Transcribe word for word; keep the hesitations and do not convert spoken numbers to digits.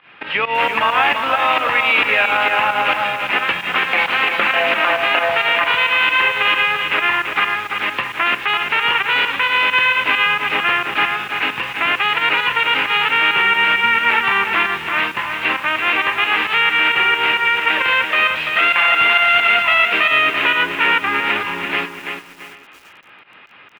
You're my Gloria.